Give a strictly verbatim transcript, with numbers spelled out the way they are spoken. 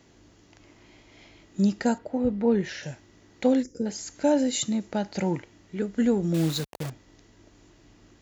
никакой больше только сказочный патруль люблю музыку